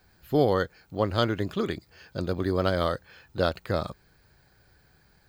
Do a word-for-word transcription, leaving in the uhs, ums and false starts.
for one hundred including on W N I R dot com.